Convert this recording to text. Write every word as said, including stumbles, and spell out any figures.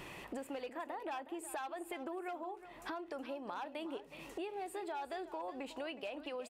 जिसमें लिखा था राखी सावंत से दूर रहो, हम तुम्हें मार देंगे। ये मैसेज आदिल को बिश्नोई गैंग की ओर